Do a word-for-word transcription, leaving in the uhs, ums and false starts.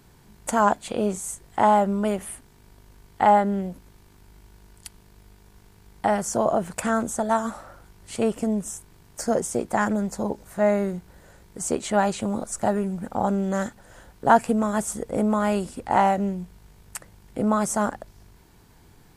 touch is um, with um, a sort of counsellor. She can sort of sit down and talk through the situation, what's going on. That, like in my in my um, in my